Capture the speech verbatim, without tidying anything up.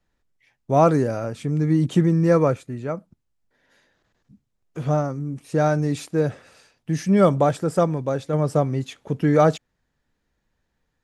Var ya, şimdi bir iki binliğe başlayacağım. Ha, yani işte düşünüyorum, başlasam mı başlamasam mı, hiç kutuyu aç.